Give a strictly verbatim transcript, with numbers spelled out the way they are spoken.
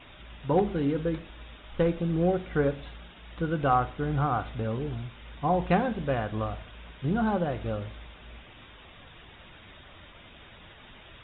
Both of you be taking more trips to the doctor and hospital and all kinds of bad luck. You know how that goes.